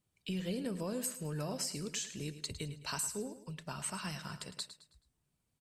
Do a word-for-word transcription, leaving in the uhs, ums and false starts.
Irene Wolf-Woloszjuch lebt in Passau und war verheiratet.